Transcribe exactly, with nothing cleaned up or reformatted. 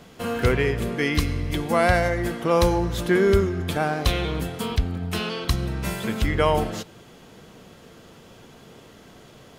Could it be you wear your clothes too tight, since you don't